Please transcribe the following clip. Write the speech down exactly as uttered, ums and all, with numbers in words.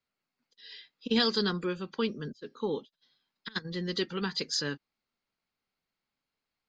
He held a number of appointments at court and in the diplomatic service.